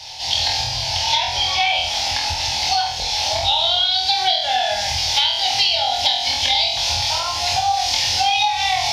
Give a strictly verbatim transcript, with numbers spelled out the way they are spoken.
Captain Jake, what? On the river. How's it feel, Captain Jake?